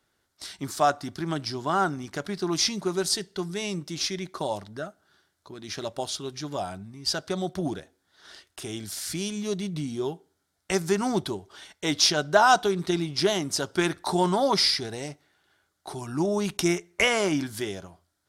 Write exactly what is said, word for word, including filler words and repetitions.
Infatti, prima Giovanni, capitolo cinque, versetto venti, ci ricorda, come dice l'Apostolo Giovanni, sappiamo pure che il Figlio di Dio è venuto e ci ha dato intelligenza per conoscere colui che è il vero,